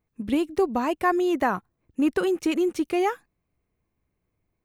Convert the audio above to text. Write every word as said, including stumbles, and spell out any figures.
Brake ᱫᱚ ᱵᱟᱭ ᱠᱟᱹᱢᱤᱭᱮᱫᱟ᱾ ᱱᱤᱛᱚᱜ ᱤᱧ ᱪᱮᱫ ᱤᱧ ᱪᱤᱠᱟᱹᱭᱟ?